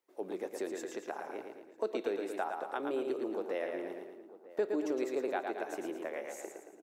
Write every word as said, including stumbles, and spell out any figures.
obbligazioni societarie o titoli di Stato a medio-lungo termine, per cui c'è un rischio legato ai tassi di interesse.